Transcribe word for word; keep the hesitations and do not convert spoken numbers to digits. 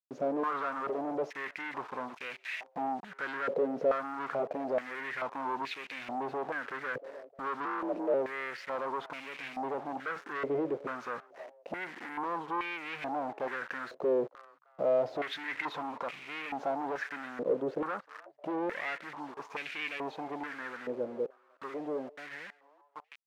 इंसानों और जानवरों में बस एक ही डिफरेंस है। पहली बात तो इंसान भी खाते हैं, जानवर भी खाते हैं, वो भी सोते हैं, हम भी सोते हैं, ठीक है, वो भी मतलब सारा कुछ काम करते हैं, हम भी करते हैं। बस एक ही डिफरेंस है कि इनमें जो ये है ना, क्या कहते हैं उसको, आ, सोचने की क्षमता, ये इंसानों जैसी नहीं है। और दूसरी बात कि वो आत्म सेल्फ रियलाइजेशन के लिए नहीं बने जानवर, लेकिन जो इंसान है